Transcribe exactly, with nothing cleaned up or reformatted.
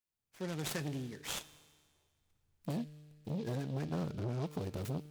for another seventy years. Yeah, yeah, it might not. I mean, hopefully it doesn't.